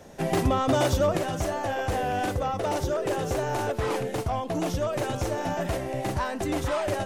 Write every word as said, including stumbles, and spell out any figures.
Mama, show yourself. Papa, show yourself. Uncle, show yourself. Auntie, show yourself.